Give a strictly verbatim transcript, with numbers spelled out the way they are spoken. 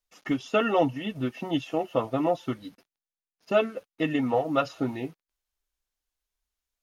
que seul l'enduit de finition soit vraiment solide. Seul élément maçonné